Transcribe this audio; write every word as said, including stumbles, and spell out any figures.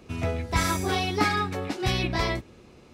大会了，美本